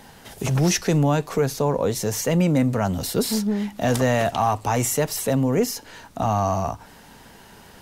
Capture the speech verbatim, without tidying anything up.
Musculus crucior is a semimembranosus. Mm-hmm. uh, the uh, biceps femoris uh,